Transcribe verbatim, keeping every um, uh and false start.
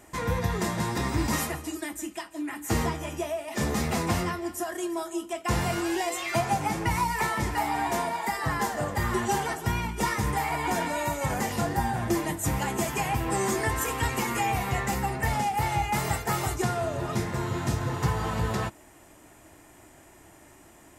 Buscaste una chica, una chica, yeah, yeah, que tenga mucho ritmo y que cante en inglés. Eh, eh, eh, alborotado, y las medias de color, de color. Una chica, yeah, yeah, una chica, yeah, yeah, que te comprenda como yo.